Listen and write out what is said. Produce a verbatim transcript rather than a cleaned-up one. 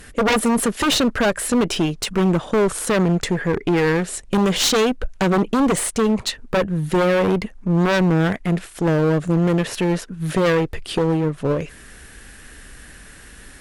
It was in sufficient proximity to bring the whole sermon to her ears, in the shape of an indistinct but varied murmur and flow of the minister's very peculiar voice.